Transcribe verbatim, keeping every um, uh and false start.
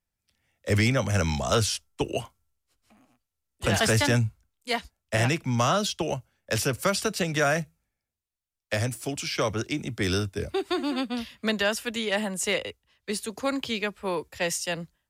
Er vi enige om, at han er meget stor? Prins ja. Christian? Ja. Er han ikke meget stor? Altså, først der tænkte jeg, er han photoshoppet ind i billedet der? Men det er også fordi, at han ser... Hvis du kun kigger på Christian